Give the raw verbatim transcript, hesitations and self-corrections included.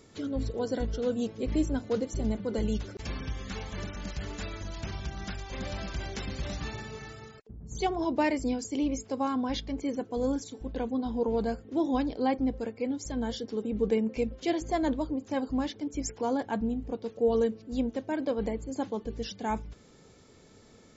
Тягнув з озера чоловік, який знаходився неподалік. сьомого березня у селі Вістова мешканці запалили суху траву на городах. Вогонь ледь не перекинувся на житлові будинки. Через це на двох місцевих мешканців склали адмінпротоколи. Їм тепер доведеться заплатити штраф.